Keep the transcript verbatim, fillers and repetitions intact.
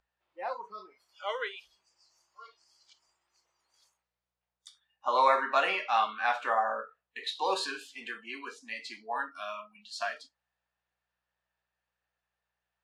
Yeah, we're coming. Hurry. Hello, everybody. Um, after our explosive interview with Nancy Warren, uh, we decided to